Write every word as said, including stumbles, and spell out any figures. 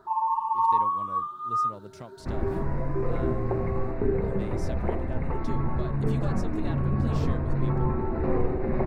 if they don't want to listen to all the Trump stuff, um, I may separate it out into two. But if you got something out of it, please share it with people.